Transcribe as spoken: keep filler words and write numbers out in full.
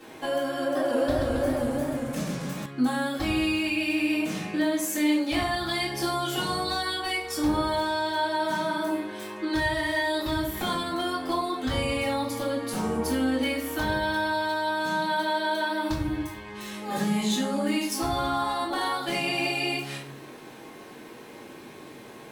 Marie, le Seigneur est toujours avec toi, mère, femme comblée entre toutes les femmes. Réjouis-toi, Marie.